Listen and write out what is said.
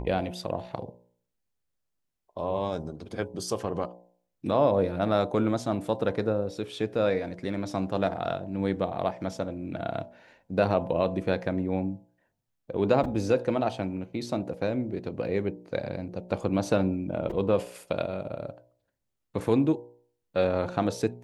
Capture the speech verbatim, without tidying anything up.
يعني بصراحة. اه، ده انت بتحب السفر بقى. اه يعني انا كل مثلا فتره كده صيف شتاء يعني تلاقيني مثلا طالع آه، نويبع، راح مثلا آه، دهب واقضي فيها كام يوم. ودهب بالذات كمان عشان رخيصه، انت فاهم، بتبقى ايه بت... انت بتاخد مثلا اوضه في آه، في فندق آه، خمس ست